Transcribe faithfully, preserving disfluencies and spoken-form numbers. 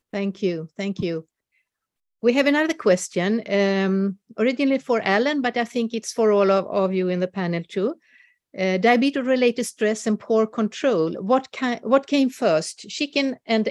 Thank you. Thank you. We have another question, um, originally for Alan, but I think it's for all of, of you in the panel too. Uh, diabetes-related stress and poor control. What, can, what came first, chicken and